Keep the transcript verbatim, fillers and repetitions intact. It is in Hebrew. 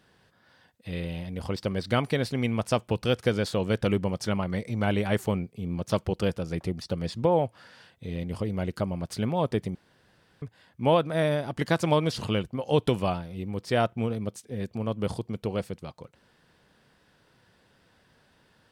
אני יכול להשתמש גם כן, יש לי מין מצב פורטרט כזה שעובד תלוי במצלמה, אם היה לי אייפון עם מצב פורטרט אז הייתי משתמש בו, אני יכול, אם היה לי כמה מצלמות, הייתי... מאוד, אפליקציה מאוד משוכללת, מאוד טובה, היא מוציאה תמונות באיכות מטורפת והכל.